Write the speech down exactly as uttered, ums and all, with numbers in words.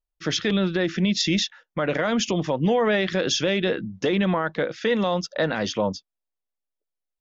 verschillende definities, maar de ruimste omvat Noorwegen, Zweden, Denemarken, Finland en IJsland.